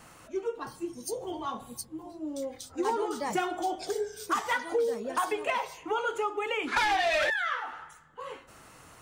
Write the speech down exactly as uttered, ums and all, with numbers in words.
You do Pacific. Who come out? No. You want to Janko? Adaku. Abike. You want to tell Gwele? Hey!